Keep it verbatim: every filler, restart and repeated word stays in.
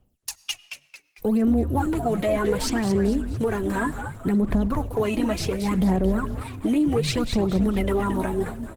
Ugemu wa migunda ya macani, Murang'a na mutamburuko wa irima cia Nyandarua ni imwe cia utonga munene wa Murang'a.